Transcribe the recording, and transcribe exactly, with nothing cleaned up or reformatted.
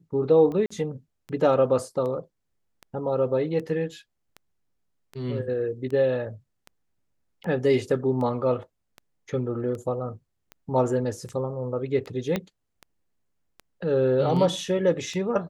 burada olduğu için bir de arabası da var. Hem arabayı getirir, Hmm. e, bir de evde işte bu mangal kömürlüğü falan malzemesi falan onları getirecek. E, Hı Ama hı. şöyle bir şey var.